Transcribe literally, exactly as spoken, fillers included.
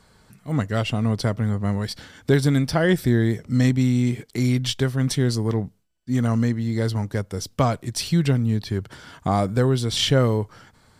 Oh my gosh, I don't know what's happening with my voice. There's an entire theory. Maybe age difference here is a little, you know, maybe you guys won't get this, but it's huge on YouTube. Uh, there was a show